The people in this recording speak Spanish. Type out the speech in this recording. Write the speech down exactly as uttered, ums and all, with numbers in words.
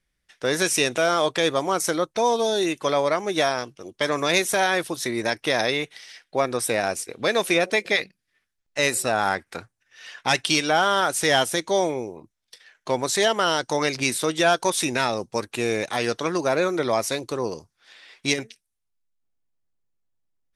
Entonces se sienta, ok, vamos a hacerlo todo y colaboramos ya, pero no es esa efusividad que hay cuando se hace. Bueno, fíjate que, exacto. Aquí la se hace con, ¿cómo se llama? Con el guiso ya cocinado, porque hay otros lugares donde lo hacen crudo. Y en-